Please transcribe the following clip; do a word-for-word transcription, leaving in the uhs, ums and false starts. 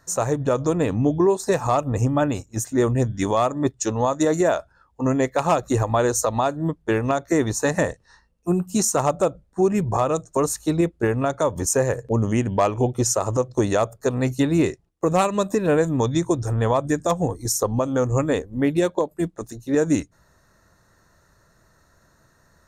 साहिबजादों ने मुगलों से हार नहीं मानी, इसलिए उन्हें दीवार में चुनवा दिया गया। उन्होंने कहा कि हमारे समाज में प्रेरणा के विषय हैं। उनकी शहादत पूरी भारतवर्ष के लिए प्रेरणा का विषय है। उन वीर बालकों की शहादत को याद करने के लिए प्रधानमंत्री नरेंद्र मोदी को धन्यवाद देता हूं। इस संबंध में उन्होंने मीडिया को अपनी प्रतिक्रिया दी।